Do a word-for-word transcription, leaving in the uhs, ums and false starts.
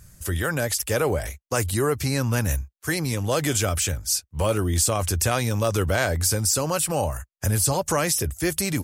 For your next getaway, like European linen, premium luggage options, buttery soft Italian leather bags, and so much more. And it's all priced at fifty to